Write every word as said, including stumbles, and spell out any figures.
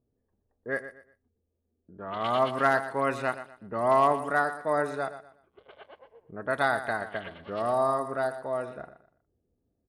Dobra koza, dobra koza. No tak, tak, tak, dobra koza.